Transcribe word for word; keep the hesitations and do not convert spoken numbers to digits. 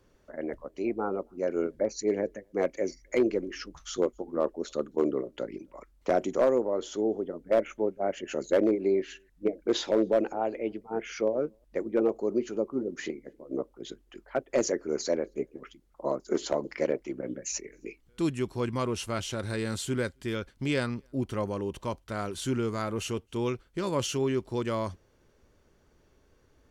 ennek a témának, hogy erről beszélhetek, mert ez engem is sokszor foglalkoztat gondolataimban. Tehát itt arról van szó, hogy a versmondás és a zenélés ilyen összhangban áll egymással, de ugyanakkor micsoda különbségek vannak közöttük. Hát ezekről szeretnék most itt az összhang keretében beszélni. Tudjuk, hogy Marosvásárhelyen születtél, milyen útravalót kaptál szülővárosodtól. Javasoljuk, hogy a